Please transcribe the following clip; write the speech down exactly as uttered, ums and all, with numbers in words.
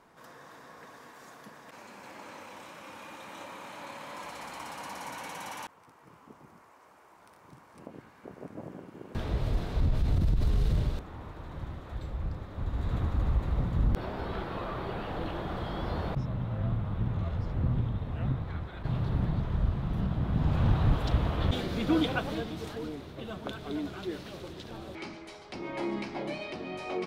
بدون حفل إلى هناك.